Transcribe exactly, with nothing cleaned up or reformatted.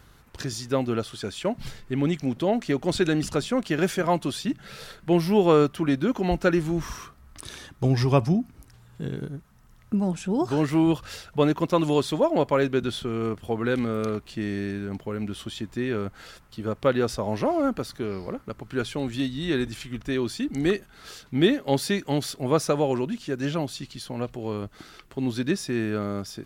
président de l'association, et Monique Mouton, qui est au conseil d'administration, qui est référente aussi. Bonjour euh, tous les deux, comment allez-vous ? Bonjour à vous. Euh... Bonjour. Bonjour. Bon, on est content de vous recevoir. On va parler de, de ce problème euh, qui est un problème de société euh, qui ne va pas aller à s'arrangeant, hein, parce que voilà, la population vieillit, elle a des difficultés aussi. Mais, mais on, sait, on, on va savoir aujourd'hui qu'il y a des gens aussi qui sont là pour, euh, pour nous aider. C'est, euh, c'est,